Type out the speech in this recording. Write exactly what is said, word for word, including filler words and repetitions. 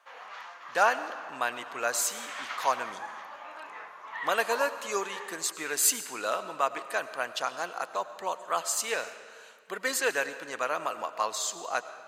dan manipulasi ekonomi. Manakala teori konspirasi pula membabitkan perancangan atau plot rahsia, berbeza dari penyebaran maklumat palsu